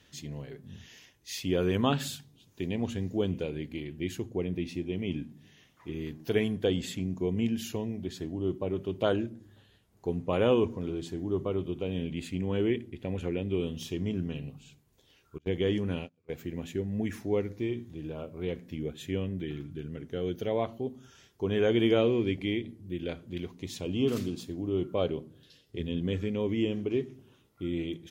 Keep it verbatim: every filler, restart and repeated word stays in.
diecinueve. Si además tenemos en cuenta de que de esos cuarenta y siete mil, eh, treinta y cinco mil son de seguro de paro total, comparados con los de seguro de paro total en el diecinueve, estamos hablando de once mil menos. O sea que hay una reafirmación muy fuerte de la reactivación del, del mercado de trabajo, con el agregado de que de, la, de los que salieron del seguro de paro en el mes de noviembre, eh,